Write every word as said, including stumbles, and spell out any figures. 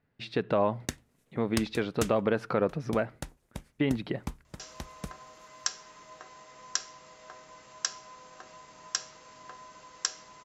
Mówiliście to i mówiliście, że to dobre, skoro to złe. pięć G.